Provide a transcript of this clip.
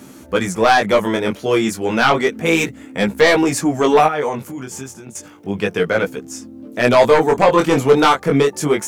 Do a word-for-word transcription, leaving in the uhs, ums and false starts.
But he's glad government employees will now get paid and families who rely on food assistance will get their benefits. And although Republicans would not commit to